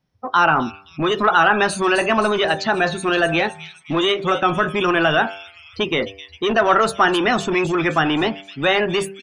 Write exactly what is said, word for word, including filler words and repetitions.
आराम, मुझे थोड़ा आराम महसूस होने लग गया, मतलब मुझे अच्छा महसूस होने लग गया, मुझे थोड़ा कंफर्ट फील होने लगा, ठीक है। इन द वाटर, उस पानी में, उस स्विमिंग पूल के पानी में, व्हेन दिस